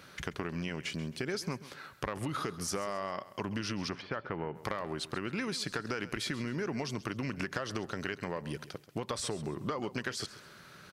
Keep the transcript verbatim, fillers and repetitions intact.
которое мне очень интересно, про выход за рубежи уже всякого права и справедливости, когда репрессивную меру можно придумать для каждого конкретного объекта. Вот особую. Да, вот мне кажется,